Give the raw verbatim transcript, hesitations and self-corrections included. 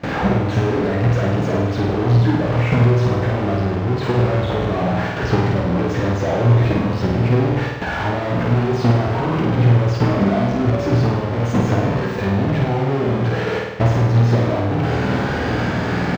Und äh, da gibt es eigentlich auch nicht so große Überraschungen jetzt. Man kann mal so eine Geburtsvorbereitung treffen, aber das wird glaube ich jetzt ganz auch nicht in uns entwickeln. Aber wenn man jetzt so mal guckt und ich mal was mal ansehen, was ich so in der letzten Zeit erlebt habe und was man sozusagen auch